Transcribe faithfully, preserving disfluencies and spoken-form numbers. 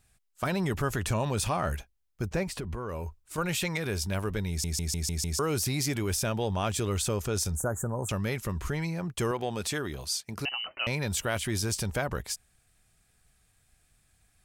Finding your perfect home was hard, but thanks to Burrow, furnishing it has never been easy. Burrow's easy-to-assemble modular sofas and sectionals are made from premium, durable materials, including stain and scratch-resistant fabrics.